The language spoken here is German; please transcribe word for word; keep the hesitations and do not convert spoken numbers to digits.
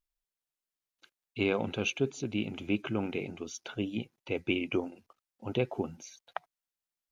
Er unterstützte die Entwicklung der Industrie, der Bildung und der Kunst.